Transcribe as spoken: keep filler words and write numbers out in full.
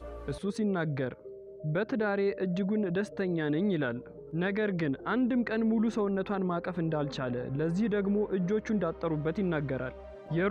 እሱ ሲናገር በትዳሬ እጅጉን ደስተኛ ነኝ ይላል። ነገር ግን አንድም ቀን ሙሉ ሰውነቷን ማቀፍ እንዳልቻለ ለዚህ ደግሞ እጆቹ እንዳጠሩበት ይናገራል።